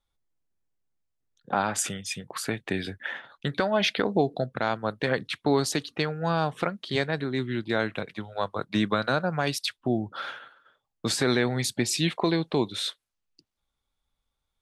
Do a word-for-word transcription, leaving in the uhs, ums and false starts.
Ah, sim, sim, com certeza. Então acho que eu vou comprar, mano. Tem- tipo, eu sei que tem uma franquia, né, de livro diário da- de uma ba- de banana, mas tipo, você lê um específico ou leu todos?